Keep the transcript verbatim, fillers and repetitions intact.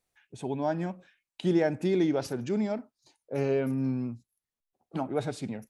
el segundo año. Killian Tilly iba a ser junior. Eh, no, iba a ser senior.